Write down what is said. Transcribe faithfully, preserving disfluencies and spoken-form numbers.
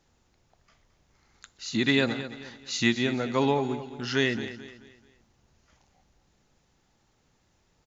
Сирена, сиреноголовый Женя.